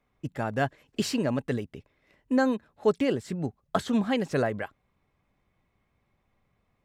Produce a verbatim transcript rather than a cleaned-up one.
ꯑꯩꯒꯤ ꯀꯥꯗ ꯏꯁꯤꯡ ꯑꯃꯠꯇ ꯂꯩꯇꯦ! ꯅꯪ ꯍꯣꯇꯦꯜ ꯑꯁꯤꯕꯨ ꯑꯁꯨꯝ ꯍꯥꯏꯅ ꯆꯂꯥꯏꯕ꯭ꯔꯥ?